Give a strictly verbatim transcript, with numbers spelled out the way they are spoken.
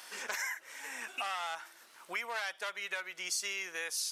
uh, we were at W W D C this